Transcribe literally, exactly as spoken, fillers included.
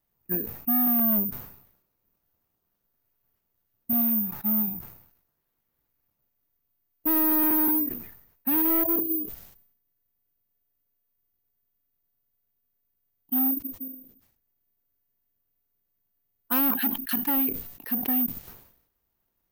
うん、うん、うん、うん、うん、うん、あ、か硬い、硬い。